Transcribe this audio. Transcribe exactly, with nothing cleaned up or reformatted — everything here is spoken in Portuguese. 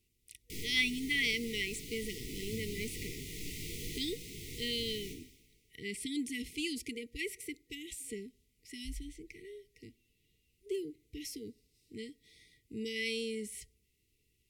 ainda é mais pesado, ainda é mais caro. Então, uh, são desafios que depois que você passa, você vai falar assim, caraca, deu, passou, né? Mas